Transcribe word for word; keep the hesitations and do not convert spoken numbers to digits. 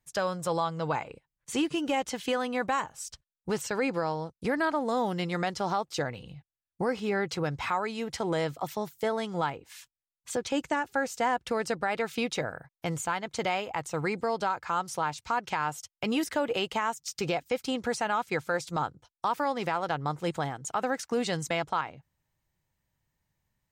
milestones along the way so you can get to feeling your best. With Cerebral, you're not alone in your mental health journey. We're here to empower you to live a fulfilling life. So take that first step towards a brighter future and sign up today at Cerebral.com slash podcast and use code ACAST to get fifteen percent off your first month. Offer only valid on monthly plans. Other exclusions may apply.